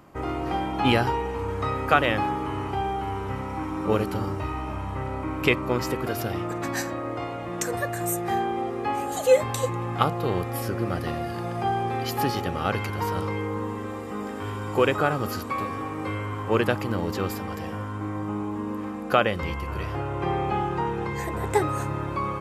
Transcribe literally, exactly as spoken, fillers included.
いや、カレン、俺と結婚してください。田中さん、ユキ。後を継ぐまで執事でもあるけどさ、これからもずっと俺だけのお嬢様でカレンでいてくれ。あなたも